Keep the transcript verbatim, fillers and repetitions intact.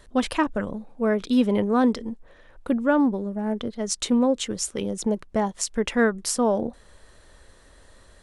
What capital, were it even in London, could rumble around it as tumultuously as Macbeth's perturbed soul?